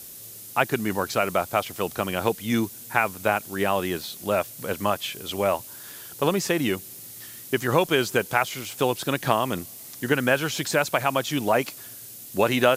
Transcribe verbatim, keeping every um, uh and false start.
I couldn't be more excited about Pastor Philip coming. I hope you have that reality as left as much as well. But let me say to you, if your hope is that Pastor Philip's going to come and you're going to measure success by how much you like what he does,